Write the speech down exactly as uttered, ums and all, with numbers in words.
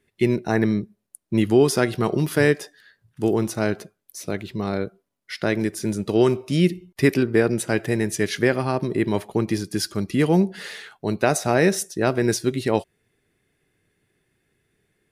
in einem Niveau, sage ich mal, Umfeld, wo uns halt, sage ich mal, steigende Zinsen drohen. Die Titel werden es halt tendenziell schwerer haben, eben aufgrund dieser Diskontierung. Und das heißt, ja, wenn es wirklich auch